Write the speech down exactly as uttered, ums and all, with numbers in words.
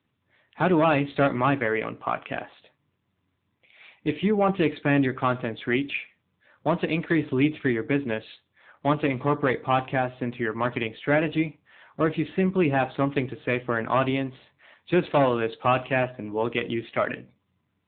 How do I start my very own podcast? If you want to expand your content's reach, want to increase leads for your business, want to incorporate podcasts into your marketing strategy, or if you simply have something to say for an audience, just follow this podcast and we'll get you started.